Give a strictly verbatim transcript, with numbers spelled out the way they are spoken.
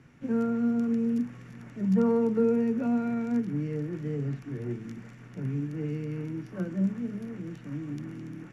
Um, though Beauregard will disgrace, he will suddenly